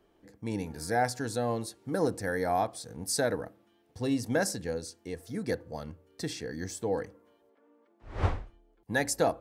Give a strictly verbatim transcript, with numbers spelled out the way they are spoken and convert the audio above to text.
meaning disaster zones, military ops, et cetera. Please message us if you get one to share your story. Next up,